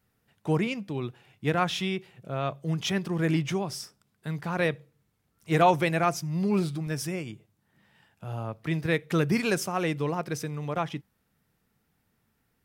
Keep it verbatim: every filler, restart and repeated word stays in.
Corintul era și uh, un centru religios în care erau venerați mulți Dumnezei. Uh, printre clădirile sale idolatre se număra și